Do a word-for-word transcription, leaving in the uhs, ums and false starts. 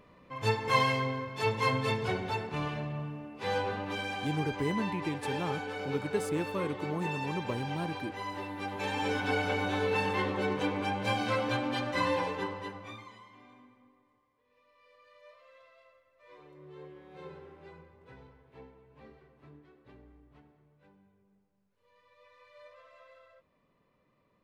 என்னோட payment details எல்லாம் உங்ககிட்ட சேஃபா இருக்குமோ என்னமோன்னு பயமா இருக்கு.